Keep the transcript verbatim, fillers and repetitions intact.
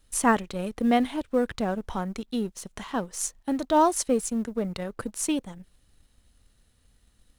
Saturday the men had worked out upon the eaves of the house, and the dolls facing the window could see them.